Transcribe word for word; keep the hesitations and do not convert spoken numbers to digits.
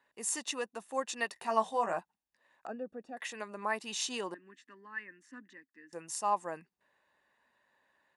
is situate the fortunate Kalahora, under protection of the mighty shield in which the lion subject is and sovereign.